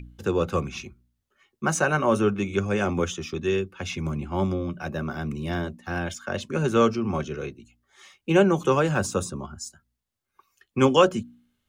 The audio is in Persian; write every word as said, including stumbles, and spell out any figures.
ارتباطا میشیم. مثلا آزردگی های انباشته شده، پشیمانی هامون، عدم امنیت، ترس، خشم یا هزار جور ماجرای دیگه. اینا نقطه های حساس ما هستن. نقاطی